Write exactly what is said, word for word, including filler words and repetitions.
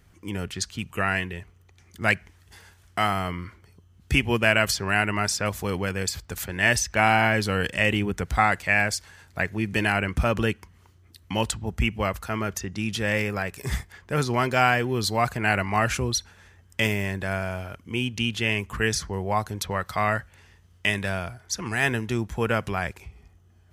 you know, just keep grinding. Like, um, people that I've surrounded myself with, whether it's the Finesse guys or Eddie with the podcast, like we've been out in public. Multiple people have come up to D J. Like there was one guy who was walking out of Marshall's, and uh, me, D J, and Chris were walking to our car, and uh, some random dude pulled up like,